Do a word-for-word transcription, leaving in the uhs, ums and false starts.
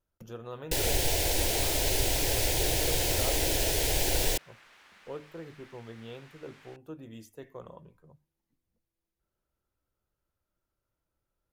Aggiornamento oltre che più conveniente dal punto di vista economico.